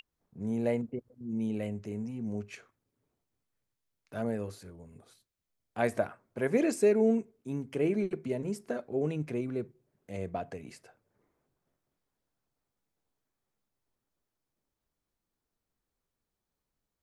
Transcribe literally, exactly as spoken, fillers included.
Ni la ente- ni la entendí mucho. Dame dos segundos. Ahí está. ¿Prefieres ser un increíble pianista o un increíble eh, baterista?